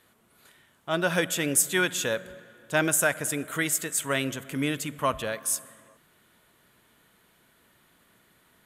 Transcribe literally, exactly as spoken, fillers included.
Under Ho Ching's stewardship, Temasek has increased its range of community projects